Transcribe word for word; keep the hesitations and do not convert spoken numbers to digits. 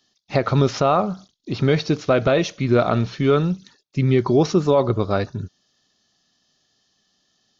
Herr Kommissar, ich möchte zwei Beispiele anführen, die mir große Sorge bereiten.